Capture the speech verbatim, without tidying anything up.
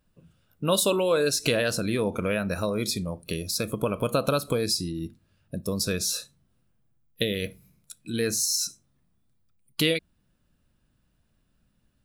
No solo es que haya salido o que lo hayan dejado ir, sino que se fue por la puerta de atrás, pues, y entonces eh, les... ¿Qué?